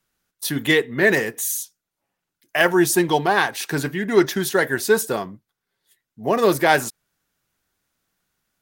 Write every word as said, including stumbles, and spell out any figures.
to get minutes every single match. Because if you do a two striker system, one of those guys is